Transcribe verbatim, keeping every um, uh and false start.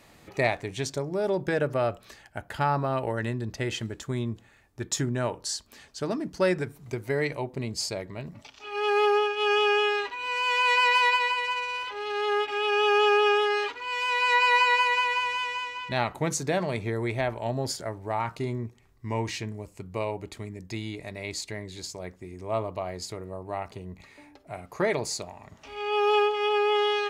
that. There's just a little bit of a, a comma or an indentation between the two notes. So let me play the, the very opening segment. Now, coincidentally here, we have almost a rocking motion with the bow between the D and A strings, just like the lullaby is sort of a rocking uh, cradle song.